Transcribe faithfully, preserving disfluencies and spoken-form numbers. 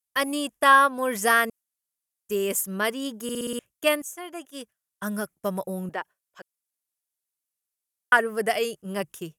Anita ꯃꯨꯔꯖꯥꯅꯤ stage ꯃꯔꯤꯒꯤ ꯀꯦꯟꯁꯔꯗꯒꯤ ꯑꯉꯛꯄ ꯃꯑꯣꯡꯗ ꯐꯒꯠꯂꯛꯄ ꯇꯥꯔꯨꯕꯗ ꯑꯩ ꯉꯛꯈꯤ꯫